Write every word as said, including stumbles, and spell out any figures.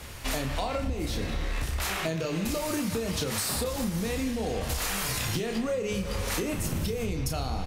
and automation, and a loaded bench of so many more. Get ready, it's game time.